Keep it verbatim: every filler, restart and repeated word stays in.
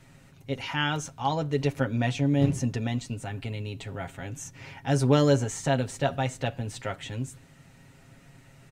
It has all of the different measurements and dimensions I'm going to need to reference, as well as a set of step-by-step instructions.